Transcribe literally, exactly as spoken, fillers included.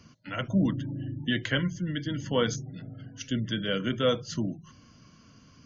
Na gut, wir kämpfen mit den Fäusten, stimmte der Ritter zu.